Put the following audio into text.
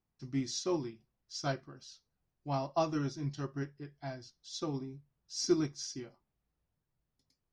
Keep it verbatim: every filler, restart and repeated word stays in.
to be solely Cyprus, while others interpret it as solely Cilicia.